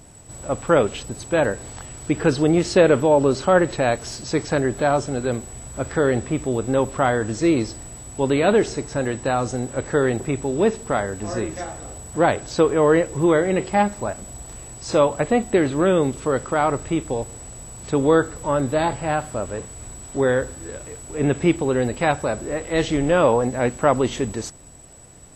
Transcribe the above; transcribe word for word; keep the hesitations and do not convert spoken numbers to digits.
approach that's better. Because when you said of all those heart attacks, six hundred thousand of them occur in people with no prior disease, well, the other six hundred thousand occur in people with prior disease. Right, so, or in, who are in a cath lab. So I think there's room for a crowd of people to work on that half of it, where in the people that are in the cath lab. As you know, and I probably should discuss